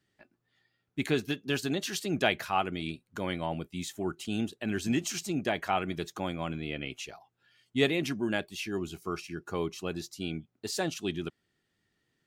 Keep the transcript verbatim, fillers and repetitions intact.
Because th- there's an interesting dichotomy going on with these four teams, and there's an interesting dichotomy that's going on in the N H L. You had Andrew Brunette this year, was a first-year coach, led his team essentially to the